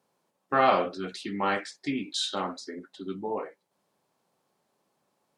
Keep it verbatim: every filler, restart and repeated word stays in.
Proud that he might teach something to the boy.